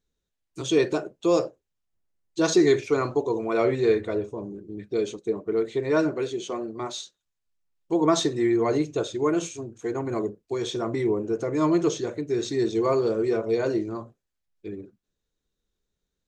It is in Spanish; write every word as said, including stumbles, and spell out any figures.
No sé, ta- toda- ya sé que suena un poco como la Biblia de Calefón, el Ministerio de esos temas, pero en general me parece que son más, un poco más individualistas y bueno, eso es un fenómeno que puede ser ambiguo. En determinado momento, si la gente decide llevarlo a la vida real y no, eh,